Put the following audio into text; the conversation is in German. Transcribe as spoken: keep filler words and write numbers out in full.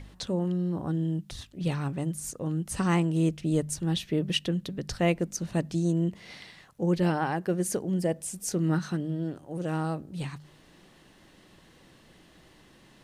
Und ja, wenn es um Zahlen geht, wie jetzt zum Beispiel bestimmte Beträge zu verdienen oder gewisse Umsätze zu machen oder ja,